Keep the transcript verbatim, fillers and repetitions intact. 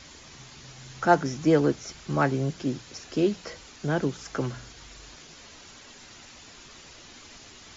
Как сделать маленький скейт на русском?